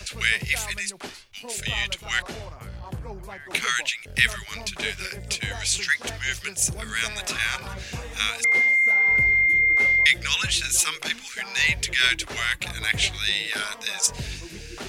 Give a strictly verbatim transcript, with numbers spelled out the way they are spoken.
to where if it is possible for you to work from home, we're encouraging everyone to do that, to restrict movements around the town. Uh, acknowledge there's some people who need to go to work and actually uh, there's